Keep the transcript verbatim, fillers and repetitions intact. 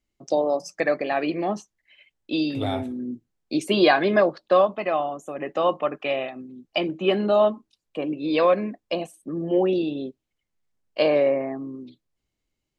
todos creo que la vimos. Y, Claro. y sí, a mí me gustó, pero sobre todo porque mm, entiendo que el guión es muy... eh,